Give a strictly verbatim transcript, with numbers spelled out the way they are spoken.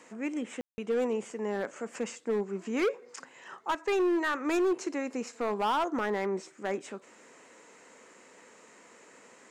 really should be doing this in a professional review. I've been uh, meaning to do this for a while. My name's Rachel.